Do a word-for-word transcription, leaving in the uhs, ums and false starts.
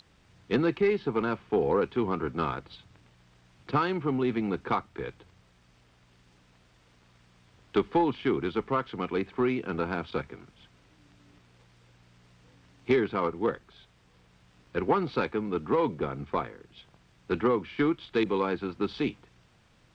In the case of an F four at two hundred knots, time from leaving the cockpit to full shoot is approximately three and a half seconds. Here's how it works. At one second, the drogue gun fires. The drogue chute stabilizes the seat.